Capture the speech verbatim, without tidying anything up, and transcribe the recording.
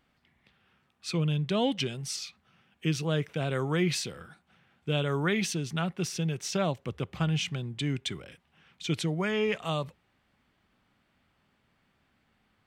So an indulgence is like that eraser that erases not the sin itself, but the punishment due to it. So it's a way of